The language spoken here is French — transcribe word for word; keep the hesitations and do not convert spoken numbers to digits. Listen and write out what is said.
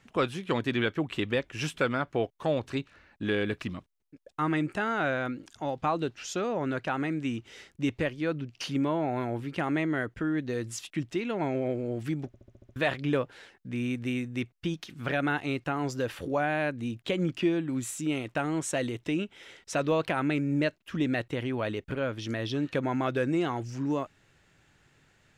produits qui ont été développés au Québec justement pour contrer le, le climat. En même temps, euh, on parle de tout ça. On a quand même des, des périodes où le climat, on, on vit quand même un peu de difficultés. Là. On, on vit beaucoup de verglas, des, des, des pics vraiment intenses de froid, des canicules aussi intenses à l'été. Ça doit quand même mettre tous les matériaux à l'épreuve. J'imagine qu'à un moment donné, en vouloir...